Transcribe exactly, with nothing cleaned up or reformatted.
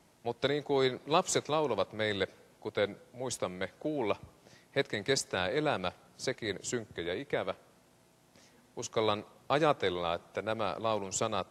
Mutta niin kuin lapset laulavat meille, kuten muistamme kuulla, hetken kestää elämä, sekin synkkä ja ikävä. Uskallan ajatella, että nämä laulun sanat